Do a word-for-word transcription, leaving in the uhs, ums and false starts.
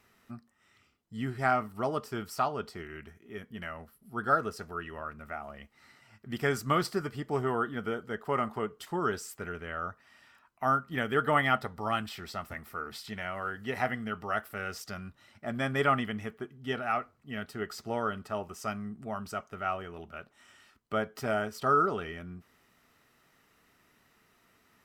you have relative solitude, you know, regardless of where you are in the valley. Because most of the people who are, you know, the, the quote unquote tourists that are there aren't, you know, they're going out to brunch or something first, you know, or get having their breakfast, and, and then they don't even hit the, get out, you know, to explore until the sun warms up the valley a little bit. But uh, start early and